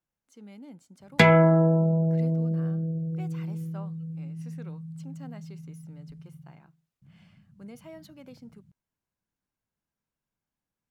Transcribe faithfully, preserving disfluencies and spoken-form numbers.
쯤에는 진짜로 그래도 나 꽤 잘했어. 예, 스스로 칭찬하실 수 있으면 좋겠어요. 오늘 사연 소개되신 두